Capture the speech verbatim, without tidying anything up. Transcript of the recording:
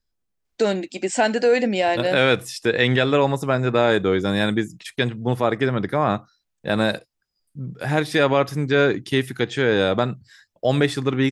döndü gibi. Sende de öyle mi E- yani? Evet işte engeller olması bence daha iyiydi o yüzden. Yani biz küçükken bunu fark edemedik ama yani her şeyi abartınca keyfi kaçıyor ya. Ben on beş yıldır